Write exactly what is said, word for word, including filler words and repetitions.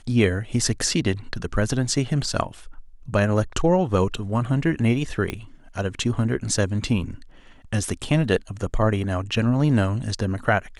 year, he succeeded to the presidency himself by an electoral vote of one hundred eighty-three out of two hundred seventeen, as the candidate of the party now generally known as Democratic.